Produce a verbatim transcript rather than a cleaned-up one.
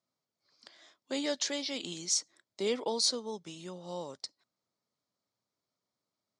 Where your treasure is, there also will be your heart.